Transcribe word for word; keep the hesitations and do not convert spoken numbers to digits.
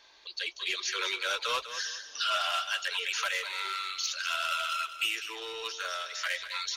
hi podíem fer una mica de tot, a tenir diferents pisos, diferents